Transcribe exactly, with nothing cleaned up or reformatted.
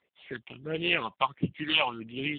cette manière particulière de diriger